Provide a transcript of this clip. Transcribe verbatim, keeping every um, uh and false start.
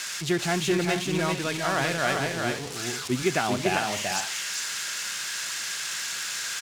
Is your time to mention? You know, be like, all right, all right, all right. We can get down with that.